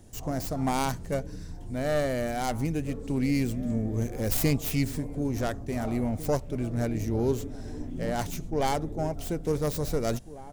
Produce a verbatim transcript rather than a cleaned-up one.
com essa marca, né, a vinda de turismo é, científico, já que tem ali um forte turismo religioso, é, articulado com os setores da sociedade.